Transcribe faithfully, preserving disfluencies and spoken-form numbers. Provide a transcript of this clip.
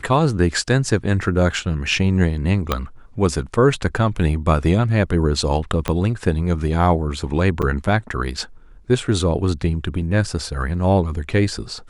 caused the extensive introduction of machinery in England was at first accompanied by the unhappy result of a lengthening of the hours of labor in factories. This result was deemed to be necessary in all other cases.